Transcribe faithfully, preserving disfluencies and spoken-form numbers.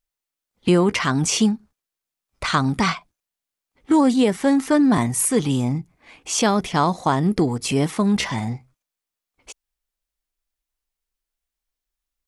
刘长卿，唐代。落叶纷纷满寺林，萧条环堵绝风尘。